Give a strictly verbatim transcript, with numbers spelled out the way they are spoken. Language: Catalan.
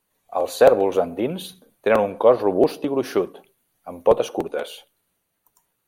Els cérvols andins tenen un cos robust i gruixut, amb potes curtes.